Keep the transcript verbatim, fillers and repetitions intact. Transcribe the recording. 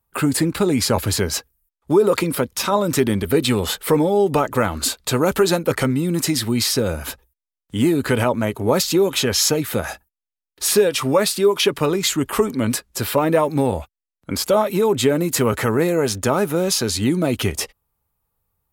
Recruiting police officers. We're looking for talented individuals from all backgrounds to represent the communities we serve. You could help make West Yorkshire safer. Search West Yorkshire Police Recruitment to find out more and start your journey to a career as diverse as you make it.